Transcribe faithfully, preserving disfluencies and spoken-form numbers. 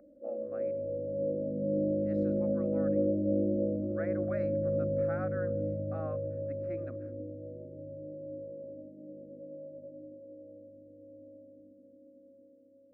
Almighty. This is what we're learning right away from the pattern of the kingdom.